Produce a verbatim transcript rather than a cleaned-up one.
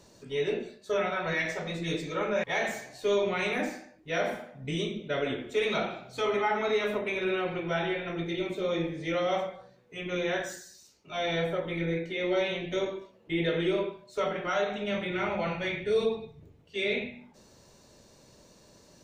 புரியுது சோ அதனால நம்ம x அப்படி சொல்லி வெச்சுக்கிறோம் அந்த x so minus f d w சரிங்களா சோ அப்படி பாக்கும்போது f அப்படிங்கிறது நமக்கு வேல்யூ என்ன நமக்கு தெரியும் சோ இது zero of into x f அப்படிங்கிறது ky into dw சோ அப்படி பாத்தீங்க அப்படினா one by two k